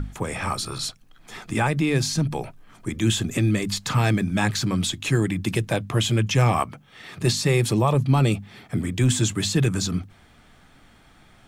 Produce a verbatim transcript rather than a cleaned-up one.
halfway houses. The idea is simple. Reduce an inmate's time in maximum security to get that person a job. This saves a lot of money and reduces recidivism.